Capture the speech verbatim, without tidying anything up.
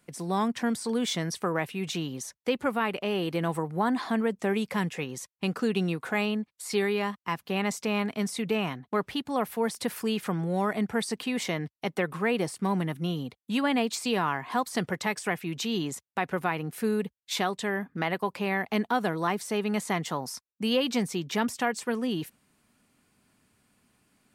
It's long-term solutions for refugees. They provide aid in over one hundred thirty countries, including Ukraine, Syria, Afghanistan, and Sudan, where people are forced to flee from war and persecution at their greatest moment of need. U N H C R helps and protects refugees by providing food, shelter, medical care, and other life-saving essentials. The agency jumpstarts relief